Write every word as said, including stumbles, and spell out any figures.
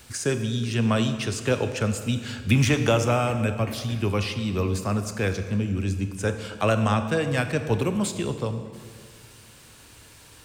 se ví, že mají české občanství. Vím, že Gaza nepatří do vaší velvyslanecké, řekněme, jurisdikce, ale máte nějaké podrobnosti o tom?